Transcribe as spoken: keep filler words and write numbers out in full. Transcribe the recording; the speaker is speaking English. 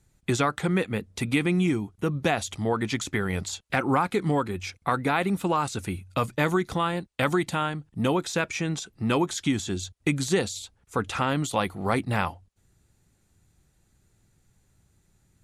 is our commitment to giving you the best mortgage experience. At Rocket Mortgage, our guiding philosophy of every client, every time, no exceptions, no excuses, exists for times like right now.